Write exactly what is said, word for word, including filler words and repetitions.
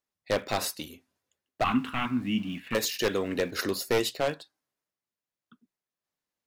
Herr Pasty, beantragen Sie die Feststellung der Beschlussfähigkeit?